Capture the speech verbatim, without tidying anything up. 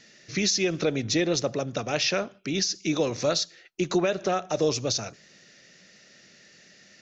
Edifici entre mitgeres de planta baixa, pis i golfes i coberta a dos vessants.